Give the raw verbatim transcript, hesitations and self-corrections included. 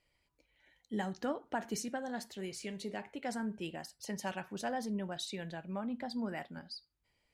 L'autor participa de les tradicions didàctiques antigues, sense refusar les innovacions harmòniques modernes.